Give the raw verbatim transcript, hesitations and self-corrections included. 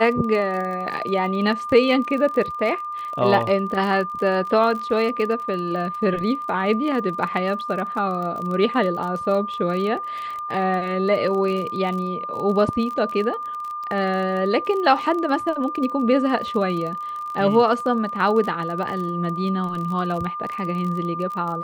محتاج يعني نفسيًا كده ترتاح، آه. لأ أنت هتقعد شوية كده في ال في الريف عادي، هتبقى حياة بصراحة مُريحة للأعصاب شوية، آآ ل ويعني وبسيطة كده، آآ لكن لو حد مثلًا ممكن يكون بيزهق شوية، أو هو إمم. أصلًا متعوّد على بقى المدينة، وإن هو لو محتاج حاجة هينزل يجيبها على